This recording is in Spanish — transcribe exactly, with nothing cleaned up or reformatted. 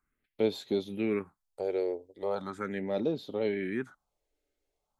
Pues que es duro, pero lo de los animales, revivir.